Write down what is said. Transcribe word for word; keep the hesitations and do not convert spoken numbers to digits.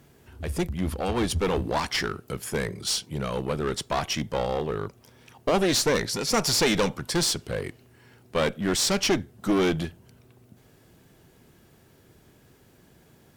I think you've always been a watcher of things, you know, whether it's bocce ball or all these things. That's not to say you don't participate, but you're such a good